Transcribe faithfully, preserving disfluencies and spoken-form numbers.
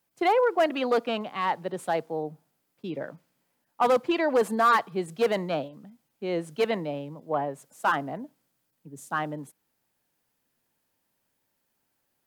Today we're going to be looking at the disciple Peter. Although Peter was not his given name, his given name was Simon. He was Simon's